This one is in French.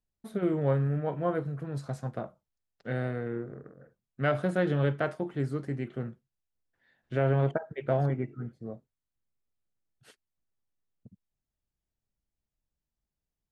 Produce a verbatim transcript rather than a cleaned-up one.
Heu, ouais, moi moi avec mon clone, on sera sympa. Heu, mais après, c'est vrai que j'aimerais pas trop que les autres aient des clones. Genre, j'aimerais pas que mes parents aient des clones, tu vois?